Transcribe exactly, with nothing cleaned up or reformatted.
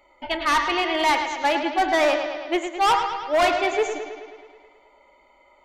I can happily relax. Why? Because the visits of O H S is